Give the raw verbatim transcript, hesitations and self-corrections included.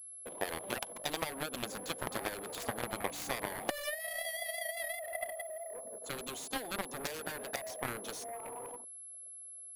Yeah. And then my rhythm is a different delay with just a little bit more subtle. So there's still a little delay there, but that's for just